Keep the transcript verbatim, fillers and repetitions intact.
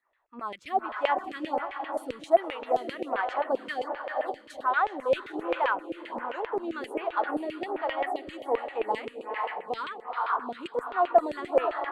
माझ्या विद्यार्थ्यानं सोशल मीडियावर माझ्याबद्दल खूप छान लेख लिहिला म्हणून तुम्ही माझे अभिनंदन करण्यासाठी फोन केलाय. वा, माहीतच नव्हतं मला हे.